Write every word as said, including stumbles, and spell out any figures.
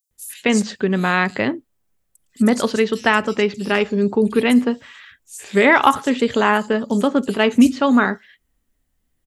fans kunnen maken. Met als resultaat dat deze bedrijven hun concurrenten ver achter zich laten, omdat het bedrijf niet zomaar